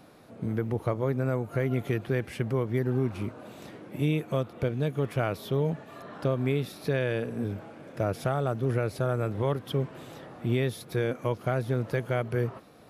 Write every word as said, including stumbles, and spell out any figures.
Wybuchła wojna na Ukrainie, kiedy tutaj przybyło wielu ludzi. I od pewnego czasu to miejsce, ta sala, duża sala na dworcu jest okazją do tego, aby